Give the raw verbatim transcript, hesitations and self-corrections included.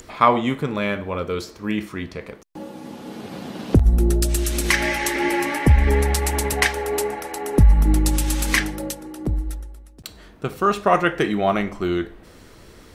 how you can land one of those three free tickets. The first project that you want to include